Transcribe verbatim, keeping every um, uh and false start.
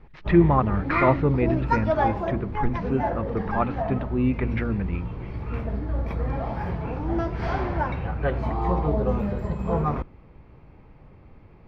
Two monarchs also made advances to the princes of the Protestant League in Germany.